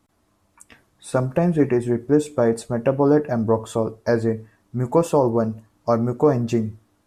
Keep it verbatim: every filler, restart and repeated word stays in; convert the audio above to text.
Sometimes it is replaced by its metabolite ambroxol, as in mucosolvan or mucoangin.